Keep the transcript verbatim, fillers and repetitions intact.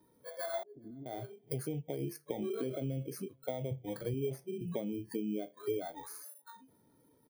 Es un país completamente surcado por ríos y con infinidad de lagos.